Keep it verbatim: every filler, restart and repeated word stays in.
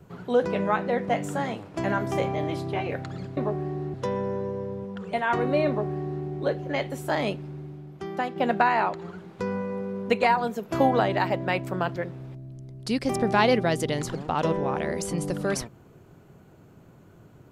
looking right there at that sink, and I'm sitting in this chair. And I remember looking at the sink, thinking about the gallons of Kool-Aid I had made for my drink. Duke has provided residents with bottled water since the first